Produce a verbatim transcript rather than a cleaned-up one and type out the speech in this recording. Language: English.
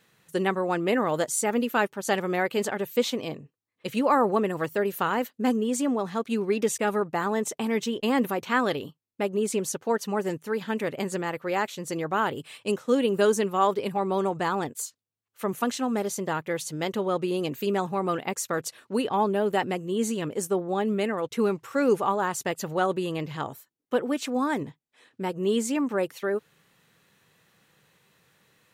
the number one mineral that seventy-five percent of Americans are deficient in. If you are a woman over thirty-five, magnesium will help you rediscover balance, energy, and vitality. Magnesium supports more than three hundred enzymatic reactions in your body, including those involved in hormonal balance. From functional medicine doctors to mental well-being and female hormone experts, we all know that magnesium is the one mineral to improve all aspects of well-being and health. But which one? Magnesium Breakthrough